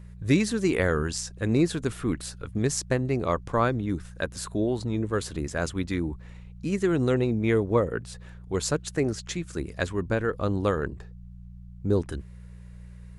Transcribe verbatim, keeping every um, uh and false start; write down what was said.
These are the errors and these are the fruits of misspending our prime youth at the schools and universities as we do, either in learning mere words, or such things chiefly as were better unlearned. Milton.